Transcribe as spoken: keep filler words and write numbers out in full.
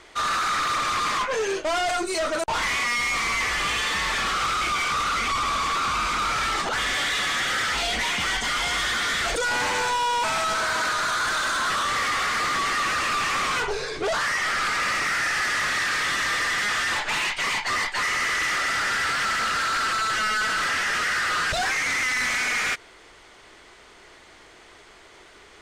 아 여기야. 그래.